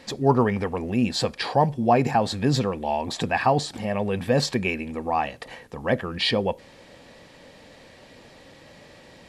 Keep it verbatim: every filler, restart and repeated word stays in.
It's ordering the release of Trump White House visitor logs to the House panel investigating the riot. The records show a